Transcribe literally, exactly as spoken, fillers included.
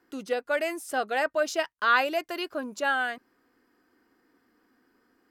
तुजेकडेन सगळे पयशे आयले तरी खंयच्यान?